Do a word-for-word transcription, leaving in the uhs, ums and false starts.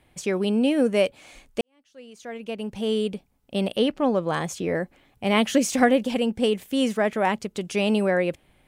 This year, we knew that they actually started getting paid in April of last year and actually started getting paid fees retroactive to January of